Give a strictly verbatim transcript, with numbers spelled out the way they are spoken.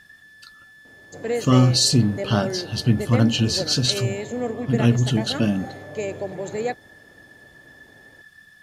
FASINPAT has been financially successful and able to expand.